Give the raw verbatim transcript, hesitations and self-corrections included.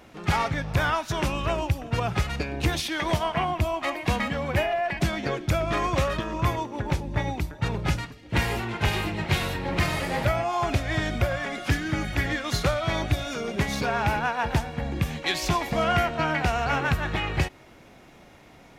I'll get down so low, kiss you all over from your head to your toe. Don't it make you feel so good inside? It's so fine.